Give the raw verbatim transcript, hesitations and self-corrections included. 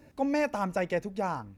ก็แม่ตามใจแกทุกอย่าง